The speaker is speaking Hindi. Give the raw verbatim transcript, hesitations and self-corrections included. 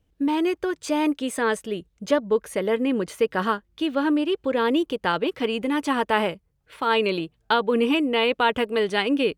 मैंने तो चैन की सांस ली जब बुकसेलर ने मुझसे कहा कि वह मेरी पुरानी किताबें खरीदना चाहता है। फाइनली अब उन्हें नए पाठक मिल जाएंगे।